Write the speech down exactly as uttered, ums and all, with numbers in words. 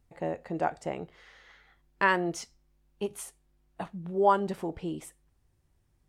conducting. And it's a wonderful piece.